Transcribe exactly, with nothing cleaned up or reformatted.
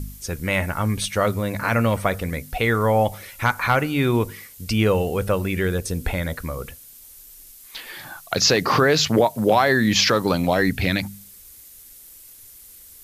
said, man, I'm struggling. I don't know if I can make payroll. How, how do you deal with a leader that's in panic mode? I'd say, Chris, wh- why are you struggling? Why are you panic?